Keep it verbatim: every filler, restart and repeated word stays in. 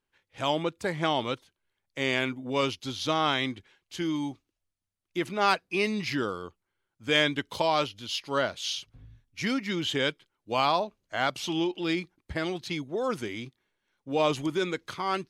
helmet to helmet, and was designed to, if not injure, then to cause distress. Juju's hit, while absolutely penalty-worthy, was within the con-